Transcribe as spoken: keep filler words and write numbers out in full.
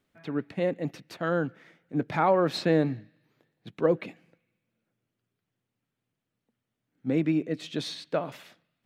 to repent and to turn. And the power of sin is broken. Maybe it's just stuff